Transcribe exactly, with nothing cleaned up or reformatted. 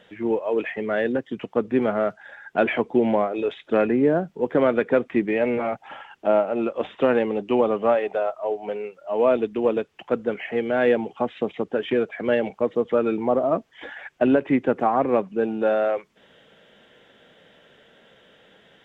أو الحماية التي تقدمها الحكومة الأسترالية. وكما ذكرت بأن أستراليا من الدول الرائدة أو من أوائل الدول التي تقدم حماية مخصصة، تأشيرة حماية مخصصة للمرأة التي تتعرض لل